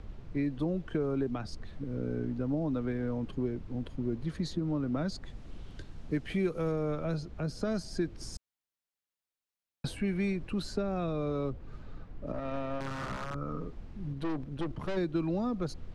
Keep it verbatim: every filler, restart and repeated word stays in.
et donc euh, les masques. Euh, évidemment, on, avait, on, trouvait, on trouvait difficilement les masques. Et puis euh, à, à ça, c'est suivi tout ça euh, euh, de, de près et de loin parce que